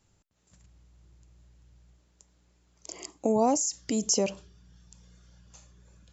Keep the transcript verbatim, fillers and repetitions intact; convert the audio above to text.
уаз питер